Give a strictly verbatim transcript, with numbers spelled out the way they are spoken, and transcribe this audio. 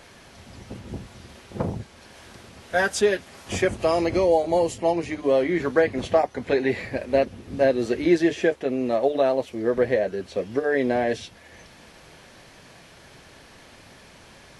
That's it. Shift on the go almost, as long as you uh, use your brake and stop completely. That that is the easiest shift in uh, Old Alice we've ever had. It's a very nice